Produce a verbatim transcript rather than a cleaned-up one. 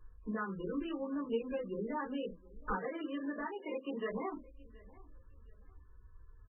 நாம் விரும்பி உண்ணும் மீன்கள் எல்லாமே கடலில் இருந்துதானே கிடைக்கின்றன.